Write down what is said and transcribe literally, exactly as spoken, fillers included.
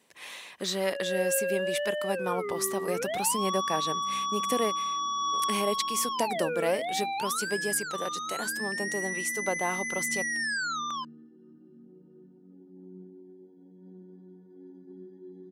že, že si viem vyšperkovať malú postavu. Ja to proste nedokážem. Niektoré herečky sú tak dobré, že proste vedia si povedať, že teraz tu mám tento jeden výstup a dá ho proste jak...